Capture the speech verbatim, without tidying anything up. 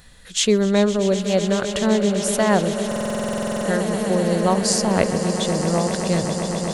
Could she remember when he had not turned in his saddle, the time before they lost sight of each other altogether?